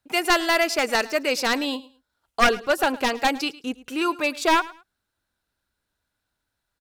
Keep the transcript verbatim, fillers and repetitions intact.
कितें चल्लां रे शेजारच्या देशांनी? अल्पसंख्यांकांची इतली उपेक्षा?